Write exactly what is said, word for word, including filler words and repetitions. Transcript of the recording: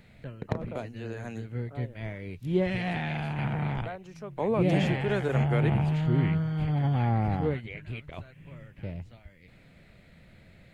Bence de hani. Yeah. Bence çok. Allah yeah. Teşekkür ederim garip.